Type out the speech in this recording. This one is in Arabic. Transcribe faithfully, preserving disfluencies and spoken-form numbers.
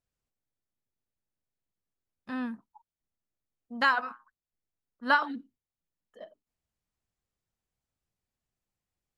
امم. ده لا.